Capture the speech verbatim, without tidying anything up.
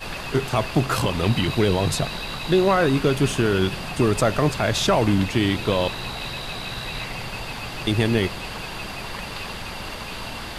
它不可能比互联网小。另外一个就是就是在刚才效率这个今天那